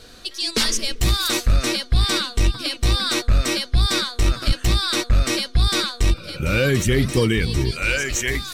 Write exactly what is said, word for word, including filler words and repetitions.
Que nós rebola, rebola, rebola, rebola, rebola, rebola. D J Toledo, D J